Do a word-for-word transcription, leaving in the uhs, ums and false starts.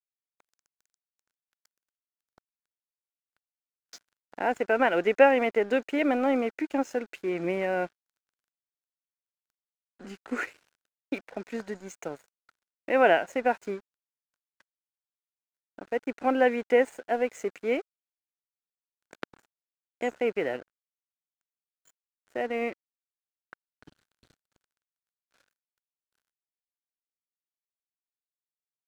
Ah, c'est pas mal. Au départ, il mettait deux pieds, maintenant il met plus qu'un seul pied, mais euh, du coup, il prend plus de distance. Et voilà, c'est parti. En fait, il prend de la vitesse avec ses pieds, et après il pédale. Salut!